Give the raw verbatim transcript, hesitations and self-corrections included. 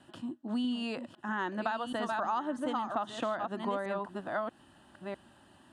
we, um, the Bible says, for all have sinned and fall short of the glory of